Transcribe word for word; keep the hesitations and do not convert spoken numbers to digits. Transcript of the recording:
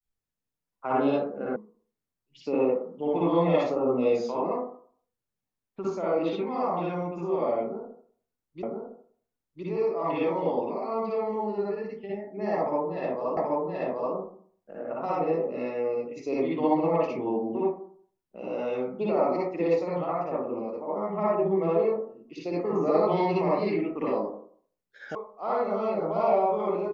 Hani e, işte dokuz on yaşlarındayız falan. Kız kardeşim var, amcamın kızı vardı. Bir de amcamın oğlu. Amcamın oğlu da dedi ki ne yapalım, ne yapalım, ne yapalım, ne yapalım. Ee, hadi e, işte bir dondurma çubuğu bulduk. Ee, birazcık kireçten harç hazırladık falan. Hadi bunları işte kızlara dondurma diye yutturalım. Aynen aynen bayağı böyle